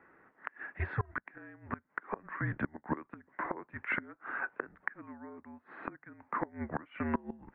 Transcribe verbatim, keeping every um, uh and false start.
He soon became the country Democratic Party chair and Colorado's second congressional